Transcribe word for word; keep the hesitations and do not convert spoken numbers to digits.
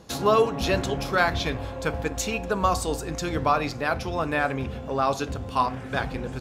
Slow, gentle traction to fatigue the muscles until your body's natural anatomy allows it to pop back into position.